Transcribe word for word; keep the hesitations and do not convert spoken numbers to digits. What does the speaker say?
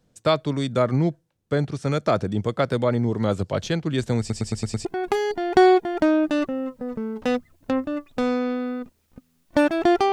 statului, dar nu pentru sănătate. Din păcate, banii nu urmează pacientul. Este un...